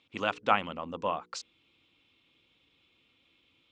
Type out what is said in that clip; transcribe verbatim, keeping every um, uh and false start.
He left Diamond on the box.